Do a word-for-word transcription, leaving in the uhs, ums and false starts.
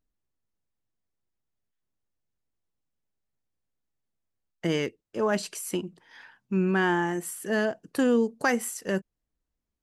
É, eu acho que sim. Mas ah, tu quais, ah,